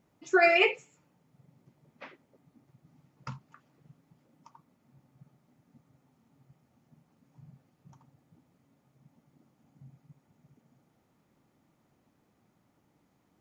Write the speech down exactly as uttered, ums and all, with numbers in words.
Trades.